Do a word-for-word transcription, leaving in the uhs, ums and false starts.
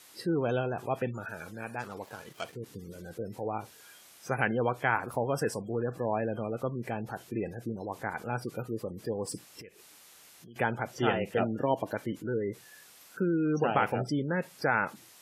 ชื่อไว้แล้วแหละว่าเป็นมหาอำนาจด้านอวกาศอีกประเทศหนึ่งแล้วนะเพื่อนเพราะว่าสถานีอวกาศเขาก็เสร็จสมบูรณ์เรียบร้อยแล้วเนาะแล้วก็มีการผลัดเปลี่ยนนักบินอวกาศล่าสุดก็คือสนโจสิบเจ็ดมีการผลัดเปลี่ยนเป็นรอบปกติเลยคือบทบาทของจีนน่าจะ